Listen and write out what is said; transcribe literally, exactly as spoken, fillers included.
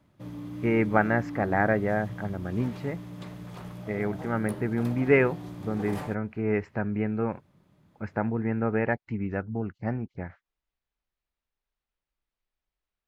que van a escalar allá a la Malinche. Eh, últimamente vi un video donde dijeron que están viendo o están volviendo a ver actividad volcánica.